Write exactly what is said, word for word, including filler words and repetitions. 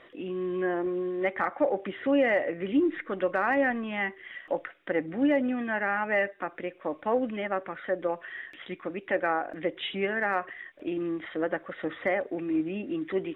in nekako opisuje vilinsko dogajanje ob prebujanju narave, pa preko pol dneva, pa vse do slikovitega večera in seveda, ko se vse umiri in tudi